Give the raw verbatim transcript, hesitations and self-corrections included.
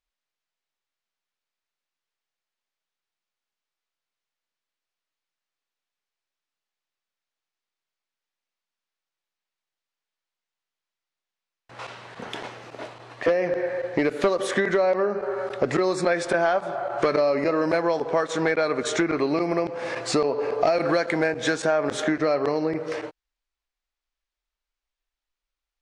Okay, need a Phillips screwdriver. A drill is nice to have, but uh, you got to remember all the parts are made out of extruded aluminum, so I would recommend just having a screwdriver only.